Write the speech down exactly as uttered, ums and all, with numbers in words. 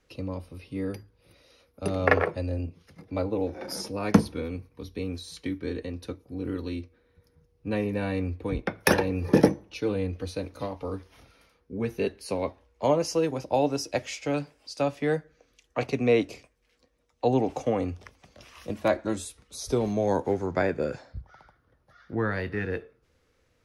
came off of here. Um, and then my little slag spoon was being stupid and took literally ninety-nine point nine trillion percent copper with it. So honestly, with all this extra stuff here, I could make a little coin. In fact, there's still more over by the where I did it.